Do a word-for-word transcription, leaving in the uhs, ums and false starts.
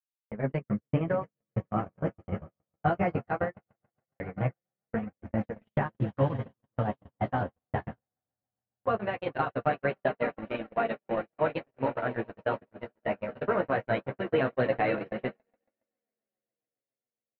We have everything from sandals to clogs, like sandals. All guys you covered for your next spring adventure. Shopee Golden collection at us dot com. Welcome back into Off the Bike. Great stuff there from James White, of course. I want to get some over-unders with the Celtics in just a second here. But the Bruins last night completely outplayed the Coyotes. I should